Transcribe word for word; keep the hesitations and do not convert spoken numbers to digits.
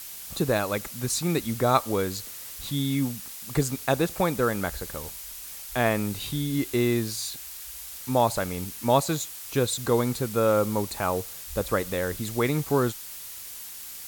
to that, like, the scene that you got was he, because at this point they're in Mexico, and he is, Moss, I mean, Moss is just going to the motel that's right there. He's waiting for his,